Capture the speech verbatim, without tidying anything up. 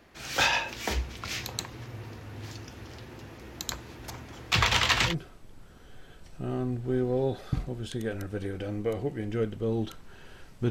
And we will obviously get our video done, but I hope you enjoyed the build.